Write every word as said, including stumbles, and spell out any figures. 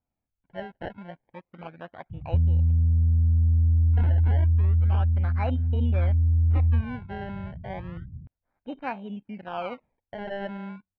Das ist das Vorzimmer, das auf dem Auto. Innerhalb von einer halben Stunde hatten so ein ähm, Sticker hinten drauf, ähm,